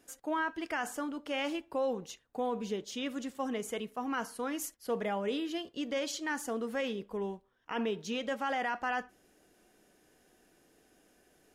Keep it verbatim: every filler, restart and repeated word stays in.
com a aplicação do Q R Code, com o objetivo de fornecer informações sobre a origem e destinação do veículo. A medida valerá para